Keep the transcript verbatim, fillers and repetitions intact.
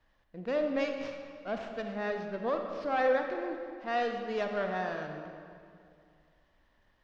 And then, mates, Rustin has the vote, so I reckon has the upper hand.